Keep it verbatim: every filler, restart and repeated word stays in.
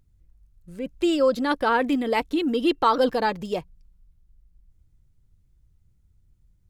वित्ती योजनाकार दी नलैकी मिगी पागल करा 'रदी ऐ।